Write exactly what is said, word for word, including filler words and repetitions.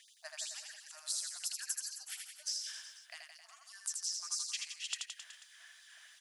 Evaluate those circumstances, feelings, and what else wants to change too.